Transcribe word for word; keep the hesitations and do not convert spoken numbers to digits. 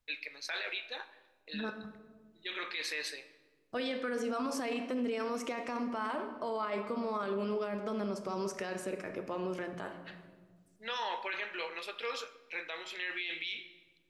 el que me sale ahorita, el, Ajá. yo creo que es ese. Oye, pero si vamos ahí, ¿tendríamos que acampar o hay como algún lugar donde nos podamos quedar cerca que podamos rentar? No, por ejemplo, nosotros rentamos un Airbnb